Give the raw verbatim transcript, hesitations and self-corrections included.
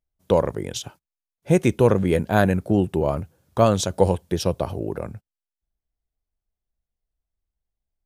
torviinsa. Heti torvien äänen kuultuaan kansa kohotti sotahuudon.